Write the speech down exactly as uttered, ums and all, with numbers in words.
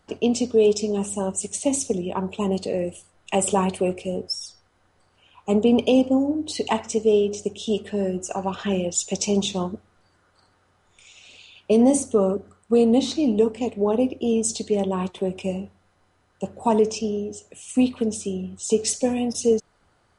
integrating ourselves successfully on planet Earth as light workers, and being able to activate the key codes of our highest potential. In this book, we initially look at what it is to be a light worker, the qualities, frequencies, the experiences